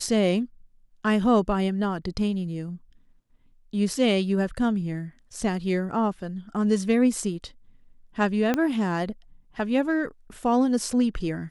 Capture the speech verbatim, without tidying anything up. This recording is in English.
Say, I hope I am not detaining you. You say you have come here, sat here often, on this very seat. Have you ever had, have you ever fallen asleep here?